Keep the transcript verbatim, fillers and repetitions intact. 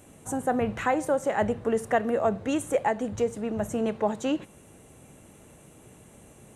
समेत ढाई सौ से अधिक पुलिसकर्मी और बीस से अधिक जेसीबी मशीनें पहुंची।